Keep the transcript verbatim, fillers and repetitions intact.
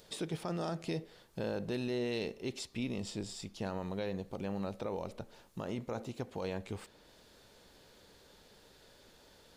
Visto che fanno anche eh, delle experiences, si chiama, magari ne parliamo un'altra volta, ma in pratica puoi anche offrire